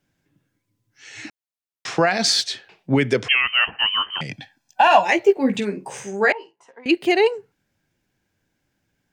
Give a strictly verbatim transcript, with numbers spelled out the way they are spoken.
Pressed with the... Oh, I think we're doing great. Are you kidding?